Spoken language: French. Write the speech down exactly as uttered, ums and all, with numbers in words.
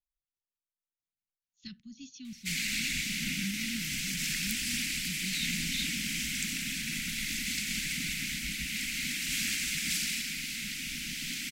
Sa position